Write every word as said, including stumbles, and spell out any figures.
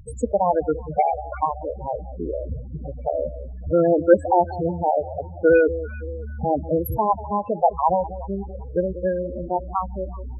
Let's get out of this back pocket right here. Okay. Then this actually has a good um, inside pocket, but I don't see really good in that pocket.